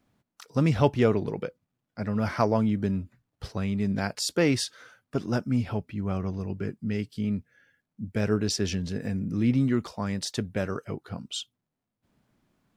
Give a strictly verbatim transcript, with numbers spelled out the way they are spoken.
let me help you out a little bit. I don't know how long you've been playing in that space, but let me help you out a little bit, making better decisions and leading your clients to better outcomes.